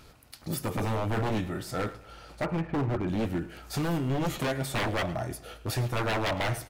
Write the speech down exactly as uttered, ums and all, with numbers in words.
Você está fazendo um over delivery, certo? Só que naquele over delivery, você não, não entrega só algo a mais. Você entrega algo a mais